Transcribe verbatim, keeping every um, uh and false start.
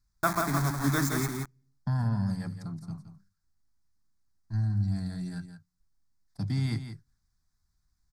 Dapat dimasak juga sih. Oh iya betul betul. Hmm iya iya iya. Tapi